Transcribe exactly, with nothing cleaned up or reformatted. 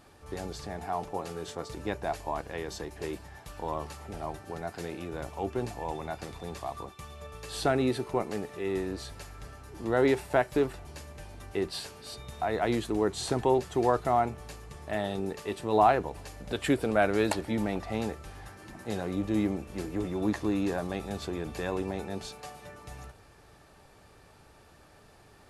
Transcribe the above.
They understand how important it is for us to get that part ASAP, or you know, we're not going to either open or we're not going to clean properly. Sonny's equipment is very effective. It's, I, I use the word simple to work on, and it's reliable. The truth of the matter is, if you maintain it, you know, you do your, your, your weekly uh, maintenance or your daily maintenance,